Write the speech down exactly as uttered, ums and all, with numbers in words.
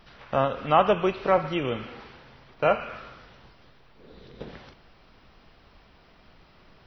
Надо быть правдивым. Так?